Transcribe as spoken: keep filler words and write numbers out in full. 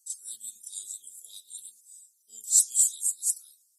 his Arabian clothing of white linen, bought especially for this day.